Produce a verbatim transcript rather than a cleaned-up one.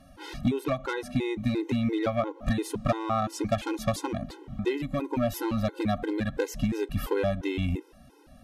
e os locais que têm melhor preço para se encaixar no seu orçamento. Desde quando começamos aqui na primeira pesquisa, que foi a de